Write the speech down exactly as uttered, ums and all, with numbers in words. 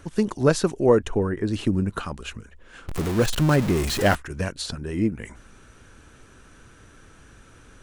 will think less of oratory as a human accomplishment for the rest of my days after that Sunday evening.